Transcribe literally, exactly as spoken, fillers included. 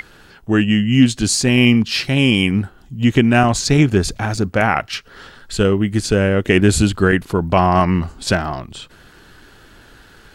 where you use the same chain, you can now save this as a batch. So we could say, okay, this is great for bomb sounds.